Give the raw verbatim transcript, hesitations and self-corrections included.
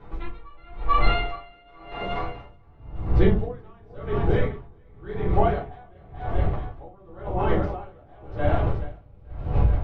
Team forty-nine seventy-big, breathing quite a